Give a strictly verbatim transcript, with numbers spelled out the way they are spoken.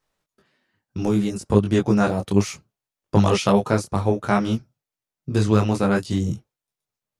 Mój więc podbiegł na ratusz, po marszałka z pachołkami, by złemu zaradzili.